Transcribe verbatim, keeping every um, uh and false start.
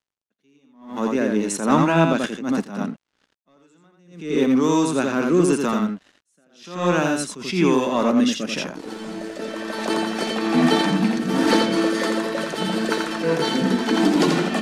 هادی علیه السلام را به خدمتتان. آرزومندیم که امروز و هر روزتان سرشار از خوشی و آرامش باشد.